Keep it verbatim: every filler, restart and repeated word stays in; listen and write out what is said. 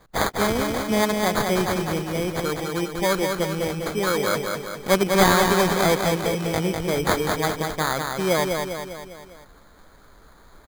Strange manifestations in nature were reported from the interior, where the ground was opened in many places like a side field.